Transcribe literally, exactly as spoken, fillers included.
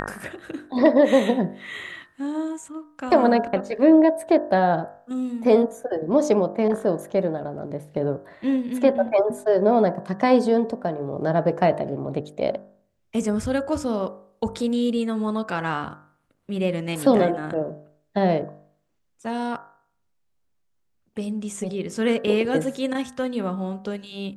ああ、そっでもなんか。か自分がつけたうん。点数、もしも点数をつけるならなんですけど、うんうんつけたうん。点数のなんか高い順とかにも並べ替えたりもできて、え、じゃあもうそれこそお気に入りのものから見れるねみそうなんですたいな。よ。はい。じゃあ、便利すめっぎる。それちゃ映画好きです。好きな人には本当に